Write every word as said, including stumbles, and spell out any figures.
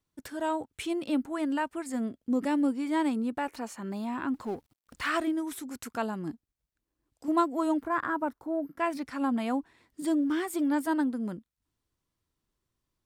बोथोराव फिन एम्फौ एनलाफोरजों मोगा मोगि जानायनि बाथ्रा साननाया आंखौ थारैनो उसुखुथु खालामो। गुमा गयंफ्रा आबादखौ गाज्रि खालामनायाव जों मा जेंना जानांदोंमोन?